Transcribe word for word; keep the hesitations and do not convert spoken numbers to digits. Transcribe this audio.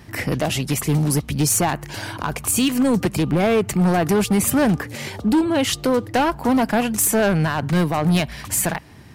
даже если ему за пятьдесят, активно употребляет молодежный сленг, думая, что так он окажется на одной волне с